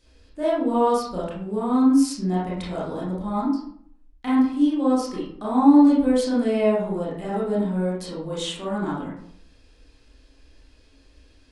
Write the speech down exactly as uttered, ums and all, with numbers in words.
There was but one snapping turtle in the pond, and he was the only person there who had ever been heard to wish for another.